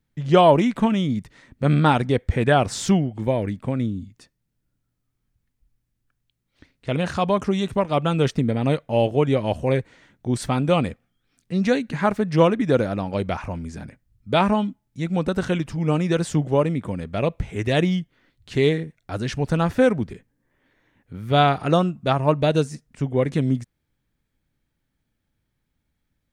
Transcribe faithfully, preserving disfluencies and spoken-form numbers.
یاری کنید، به مرگ پدر سوگواری کنید. کلمه خباک رو یک بار قبلا داشتیم، به معنای آغل یا آخور گوسفندانه. اینجا یک حرف جالبی داره الان آقای بهرام میزنه. بهرام یک مدت خیلی طولانی داره سوگواری میکنه برای پدری که ازش متنفر بوده و الان به هر حال بعد از سوگواری که میگذره